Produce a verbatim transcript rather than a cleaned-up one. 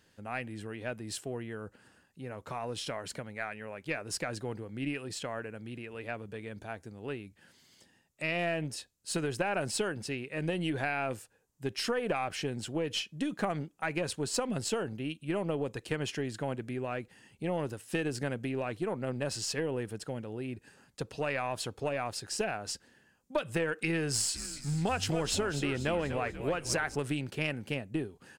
the nineties where you had these four-year, you know, college stars coming out and you're like, yeah, this guy's going to immediately start and immediately have a big impact in the league. And so there's that uncertainty. And then you have the trade options, which do come, I guess, with some uncertainty. You don't know what the chemistry is going to be like. You don't know what the fit is going to be like. You don't know necessarily if it's going to lead to playoffs or playoff success. But there is much more certainty in knowing like what Zach LaVine can and can't do.